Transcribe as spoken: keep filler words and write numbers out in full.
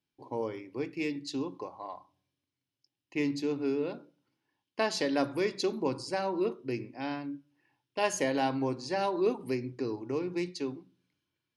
hồi với Thiên Chúa của họ. Thiên Chúa hứa, ta sẽ lập với chúng một giao ước bình an, ta sẽ làm một giao ước vĩnh cửu đối với chúng.